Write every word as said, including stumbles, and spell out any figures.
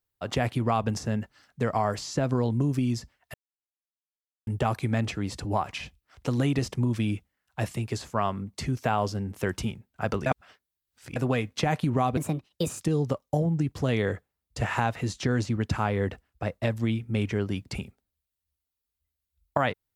uh, Jackie Robinson, there are several movies and documentaries to watch. The latest movie, I think, is from two thousand thirteen, I believe. By the way, Jackie Robinson is still the only player to have his jersey retired by every major league team. All right,